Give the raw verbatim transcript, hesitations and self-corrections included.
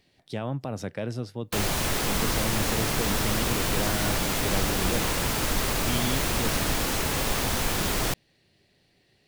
hackeaban para sacar esas fotos. Empezaron a hacer expediciones de lo que era, lo que era Google Earth. Y pues